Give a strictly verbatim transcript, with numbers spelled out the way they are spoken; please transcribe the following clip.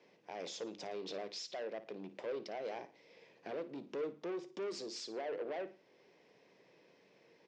I sometimes I like to start up in me pint, I, I. I like me both, both buzzes, right, right?